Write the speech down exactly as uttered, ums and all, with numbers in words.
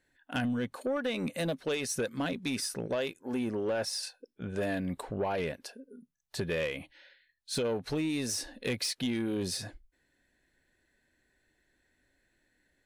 I'm recording in a place that might be slightly less than quiet today, so please excuse